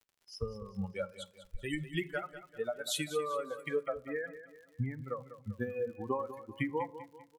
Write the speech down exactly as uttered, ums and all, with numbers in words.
mundiales. Ello implica el haber sido elegido también miembro del Buró Ejecutivo